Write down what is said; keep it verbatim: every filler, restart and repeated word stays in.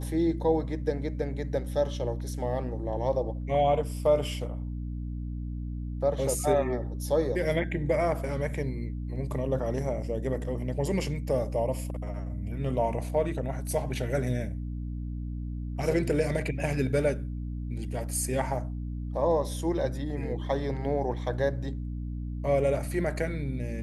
في قوي جدا جدا جدا، فرشة لو تسمع عنه اللي على الهضبة. اه عارف فرشة. فرشة بس ده في بتصيط. اماكن بقى، في اماكن ممكن اقول لك عليها تعجبك قوي هناك، ما اظنش ان انت تعرفها يعني، لان اللي عرفها لي كان واحد صاحبي شغال هناك. عارف زي انت اللي هي اماكن اهل البلد، مش بتاعت السياحه. اه السوق القديم وحي النور والحاجات دي. اه لا لا، في مكان